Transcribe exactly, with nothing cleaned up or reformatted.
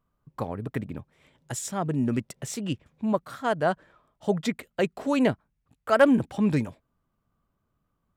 ꯀꯥꯎꯔꯤꯕ ꯀꯔꯤꯒꯤꯅꯣ? ꯑꯁꯥꯕ ꯅꯨꯃꯤꯠ ꯑꯁꯤꯒꯤ ꯃꯈꯥꯗ ꯍꯧꯖꯤꯛ ꯑꯩꯈꯣꯏꯅ ꯀꯔꯝꯅ ꯐꯝꯗꯣꯏꯅꯣ?